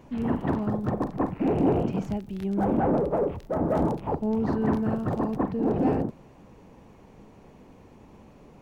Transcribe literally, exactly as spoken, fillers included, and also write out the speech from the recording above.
Vire-toi, déshabillons, rose ma robe de vacances.